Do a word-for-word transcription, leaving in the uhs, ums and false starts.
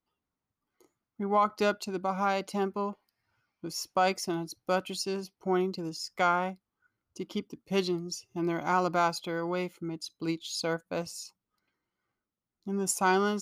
We walked up to the Baha'i temple with spikes on its buttresses pointing to the sky to keep the pigeons and their alabaster away from its bleached surface. In the silence,